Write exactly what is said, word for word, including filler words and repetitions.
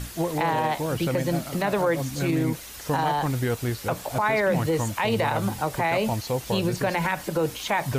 Well, well, of course. Uh, because I mean, in, in other words, I mean, to from my uh, point of view, at least, acquire at this, point, this from, from item, okay, so far, he was going to have to go check